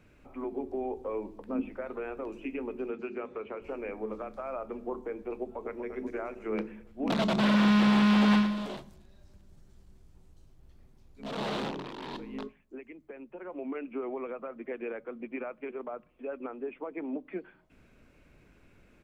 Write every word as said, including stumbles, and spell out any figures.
लोगों को अपना शिकार बनाया था, उसी के मद्देनजर जो प्रशासन है वो लगातार आदमखोर पैंथर को पकड़ने के प्रयास जो है वो लेकिन पैंथर का मूवमेंट जो है वो लगातार दिखाई दे रहा है। कल बीती रात की अगर बात की जाए, नांदेशवा के मुख्य